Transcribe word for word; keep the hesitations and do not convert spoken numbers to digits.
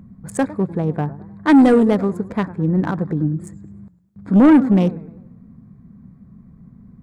subtle flavour, and lower levels of caffeine than other beans. For more information,